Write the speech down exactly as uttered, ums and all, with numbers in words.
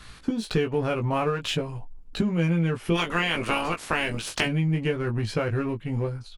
This table had a moderate show. Two men in their filigree velvet frames standing together beside her looking glass.